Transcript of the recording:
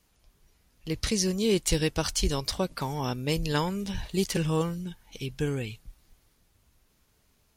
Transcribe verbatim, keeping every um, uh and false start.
Les prisonniers étaient répartis dans trois camps à Mainland, Little Holm et Burray.